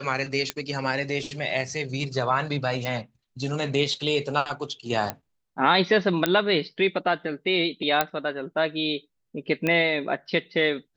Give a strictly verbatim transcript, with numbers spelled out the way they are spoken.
हमारे देश पे कि हमारे देश में ऐसे वीर जवान भी भाई हैं जिन्होंने देश के लिए इतना कुछ किया है। हाँ, इससे सब मतलब हिस्ट्री पता चलती है, इतिहास पता चलता है कि ये कितने अच्छे अच्छे